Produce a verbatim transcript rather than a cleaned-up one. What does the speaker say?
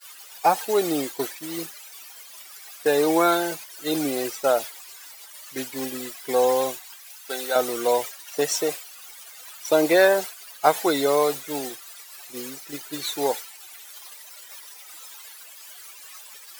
Afweni Kofi Taiwan Emiesa Bijuli Klo Penyalulo Sese Sange Afweyo Ju Li Klikli Suo